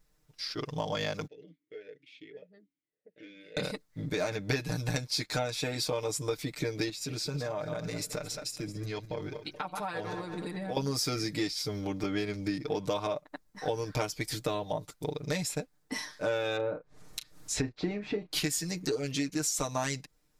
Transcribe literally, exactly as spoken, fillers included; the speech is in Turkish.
Düşüyorum ama yani bunun böyle bir şey var. Ee, yani bedenden çıkan şey sonrasında fikrini değiştirirse ne ala, ne istersen istediğini yapabilir. Apayrı olabilir yani. Onun sözü geçsin burada, benim değil. O daha, onun perspektifi daha mantıklı olur. Neyse. Ee, seçeceğim şey kesinlikle öncelikle sanayi